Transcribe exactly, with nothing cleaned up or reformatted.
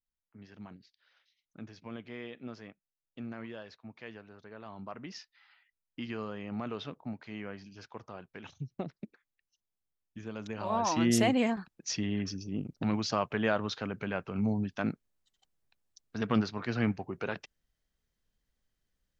mis hermanos. Entonces ponle que, no sé, en Navidades como que a ellas les regalaban Barbies y yo de maloso como que iba y les cortaba el pelo y se las dejaba Oh, ¿en así. serio? Sí, sí, sí. No me gustaba pelear, buscarle pelea a todo el mundo y tan. Pues de pronto es porque soy un poco hiperactivo.